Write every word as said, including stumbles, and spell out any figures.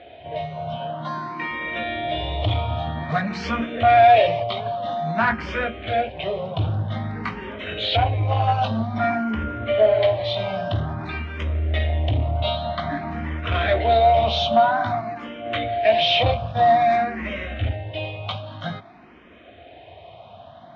When somebody knocks at the door, someone falls in, I will smile and shake their hand.